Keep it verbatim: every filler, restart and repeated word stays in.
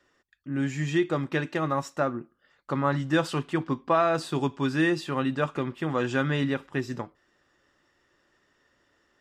le juger comme quelqu'un d'instable, comme un leader sur qui on peut pas se reposer, sur un leader comme qui on va jamais élire président.